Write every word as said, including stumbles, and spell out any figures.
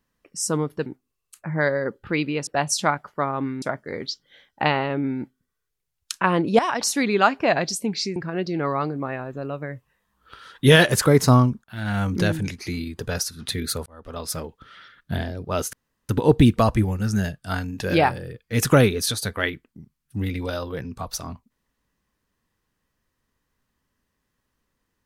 some of the her previous best track from record. Um, and yeah, I just really like it. I just think she's kind of do no wrong in my eyes. I love her. Yeah, it's a great song. Um, definitely mm. the best of the two so far, but also, uh, well, it's the upbeat boppy one, isn't it? And uh, yeah, it's great. It's just a great, really well written pop song.